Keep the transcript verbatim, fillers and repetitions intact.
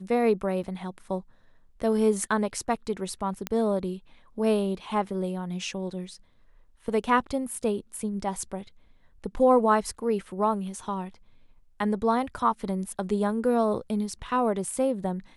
very brave and helpful, though his unexpected responsibility weighed heavily on his shoulders. For the captain's state seemed desperate, the poor wife's grief wrung his heart, and the blind confidence of the young girl in his power to save them